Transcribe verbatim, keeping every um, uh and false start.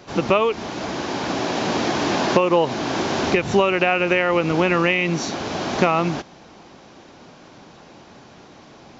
the boat. Boat will get floated out of there when the winter rains come.